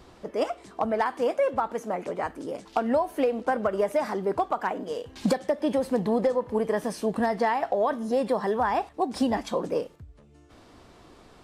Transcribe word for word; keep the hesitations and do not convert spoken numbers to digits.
और मिलाते हैं तो ये वापस मेल्ट हो जाती है। और लो फ्लेम पर बढ़िया से हलवे को पकाएंगे जब तक कि जो इसमें दूध है वो पूरी तरह से सूख ना जाए और ये जो हलवा है वो घी ना छोड़ दे।